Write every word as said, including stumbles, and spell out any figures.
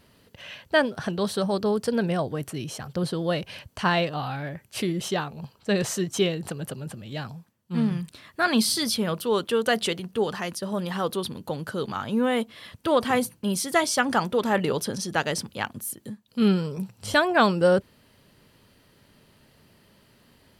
但很多时候都真的没有为自己想，都是为胎儿去想这个世界怎么怎么怎么样。嗯，那你事前有做，就是在决定堕胎之后你还有做什么功课吗？因为堕胎你是在香港堕胎流程是大概什么样子？嗯，香港的